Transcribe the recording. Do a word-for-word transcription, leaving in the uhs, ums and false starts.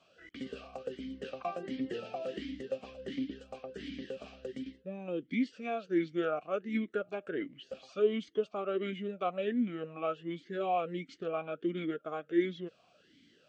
Notícies des de Ràdio Cardedeuix. Sabeu que estarem juntament amb l'Associació Amics de la Natura de Cardedeuix